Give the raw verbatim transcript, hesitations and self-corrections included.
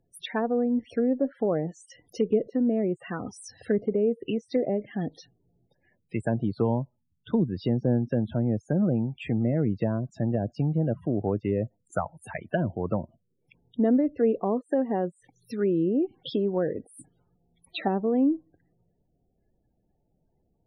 traveling through the forest to get to Mary's house for today's Easter egg hunt. 第三题说，兔子先生正穿越森林去 Mary 家参加今天的复活节找彩蛋活动。Number three also has three key words. Traveling,